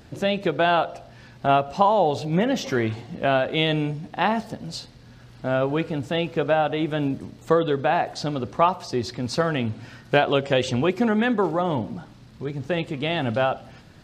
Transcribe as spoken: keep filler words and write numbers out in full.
Think about uh, Paul's ministry uh, in Athens. Uh, we can think about even further back some of the prophecies concerning that location. We can remember Rome. We can think again about